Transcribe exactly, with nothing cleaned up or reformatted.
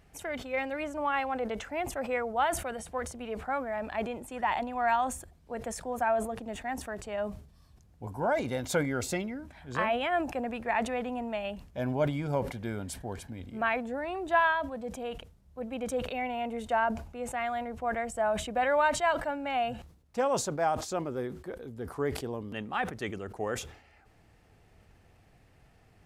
Transferred here, and the reason why I wanted to transfer here was for the sports media program. I didn't see that anywhere else with the schools I was looking to transfer to. Well, great. And so you're a senior? Is that? I am going to be graduating in May. And what do you hope to do in sports media? My dream job would to take would be to take Erin Andrews' job, be a sideline reporter. So she better watch out come May. Tell us about some of the the curriculum in my particular course.